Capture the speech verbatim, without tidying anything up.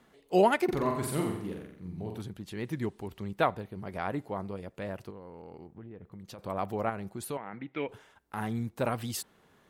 O anche per una questione, vuol dire, molto semplicemente di opportunità, perché magari quando hai aperto, vuol dire, cominciato a lavorare in questo ambito, hai intravisto